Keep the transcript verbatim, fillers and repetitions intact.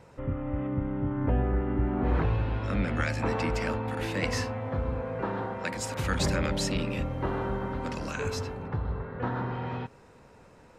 I'm memorizing the detail of her face. Like it's the first time I'm seeing it, or the last.